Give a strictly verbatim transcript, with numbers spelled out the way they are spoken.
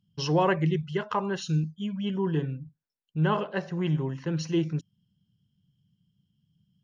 Leẓwar aglibya qqaren-asen iwilulen neɣ at willul tameslayt-nsen.